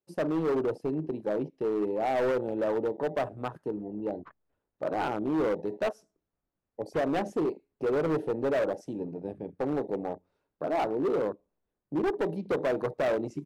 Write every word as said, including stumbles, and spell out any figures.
cosa medio eurocéntrica, ¿viste? De, ah, bueno, la Eurocopa es más que el Mundial. Pará, amigo, te estás... O sea, me hace querer defender a Brasil, ¿entendés? Me pongo como... Pará, boludo. Mirá un poquito para el costado, ni siquiera